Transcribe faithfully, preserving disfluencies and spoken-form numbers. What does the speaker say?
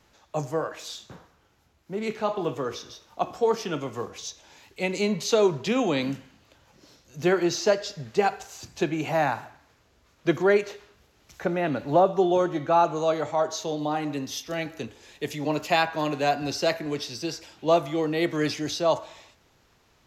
a verse, maybe a couple of verses, a portion of a verse. And in so doing, there is such depth to be had. The great commandment, love the Lord your God with all your heart, soul, mind, and strength. And if you want to tack onto that, and the second, which is this, love your neighbor as yourself.